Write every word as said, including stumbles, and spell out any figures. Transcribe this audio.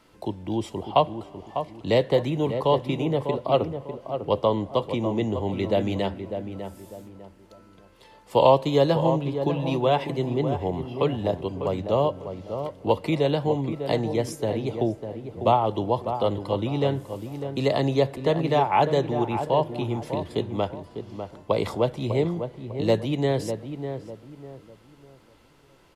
قدوس الحق لا تدين القاتلين في الأرض وتنتقم منهم لدمنا، فأعطي لهم لكل واحد منهم حلة بيضاء، وقيل لهم أن يستريحوا بعد وقتا قليلا إلى أن يكتمل عدد رفاقهم في الخدمة وإخوتهم الذين